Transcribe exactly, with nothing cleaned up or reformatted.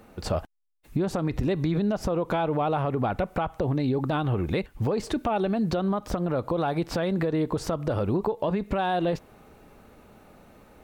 छ। यो समितिले विभिन्न सरोकारवालाहरूबाट प्राप्त हुने योगदानहरूले भोइस टु पार्लियामेन्ट जनमत संग्रहको लागि चयन गरिएको शब्दहरूको अभिप्रायलाई